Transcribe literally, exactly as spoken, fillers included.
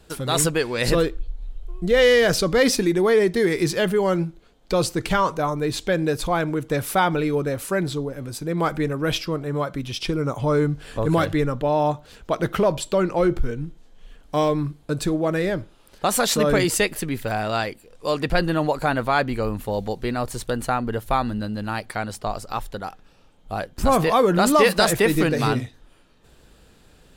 That's me. a bit weird. So, yeah, yeah, yeah. So basically, the way they do it is everyone does the countdown. They spend their time with their family or their friends or whatever. So they might be in a restaurant. They might be just chilling at home. Okay. They might be in a bar. But the clubs don't open um, until one a.m. That's actually so, pretty sick, to be fair. Like, well, depending on what kind of vibe you're going for, but being able to spend time with the fam and then the night kind of starts after that. Like, that's, Bruv, di- I would that's love di- that that's if different, they did that man. Here.